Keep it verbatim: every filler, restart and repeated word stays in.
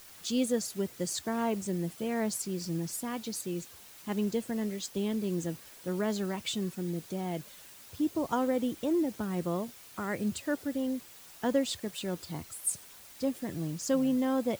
Jesus with the scribes and the Pharisees and the Sadducees having different understandings of the resurrection from the dead. People already in the Bible are interpreting other scriptural texts differently. So we know that